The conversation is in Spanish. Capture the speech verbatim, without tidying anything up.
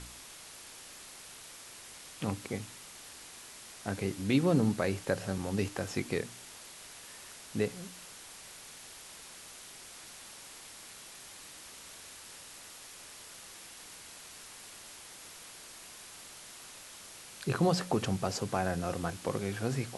Ok. Ok. Vivo en un país tercermundista, así que... De... ¿Y cómo se escucha un paso paranormal? Porque yo si